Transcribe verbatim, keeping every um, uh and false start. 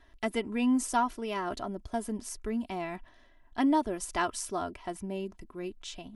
as it rings softly out on the pleasant spring air, another stout slug has made the great change.